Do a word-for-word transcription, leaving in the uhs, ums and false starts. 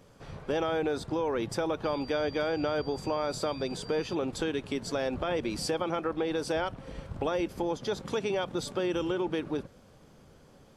Then Owner's Glory, Telecom Go-Go, Noble Flyer Something Special and Two to Kidsland Baby. seven hundred metres out, Blade Force just clicking up the speed a little bit with